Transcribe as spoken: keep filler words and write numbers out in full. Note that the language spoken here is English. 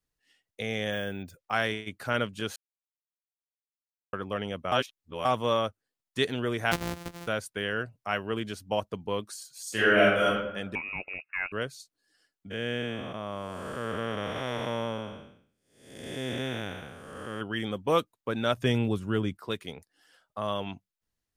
And I kind of just started learning about Java. Didn't really have success there. I really just bought the books, stared at them, and did progress. Then uh, reading the book, but nothing was really clicking. Um,